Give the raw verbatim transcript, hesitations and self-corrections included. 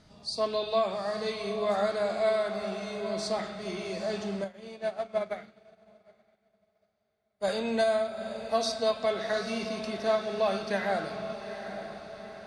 صلى الله عليه وعلى آله وصحبه أجمعين. أما بعد، فإن أصدق الحديث كتاب الله تعالى،